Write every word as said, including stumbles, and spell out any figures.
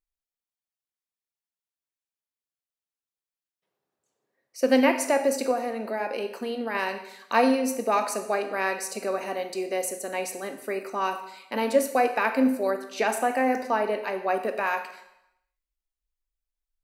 So the next step is to go ahead and grab a clean rag. I use the box of white rags to go ahead and do this. It's a nice lint-free cloth, and I just wipe back and forth just like I applied it. I wipe it back.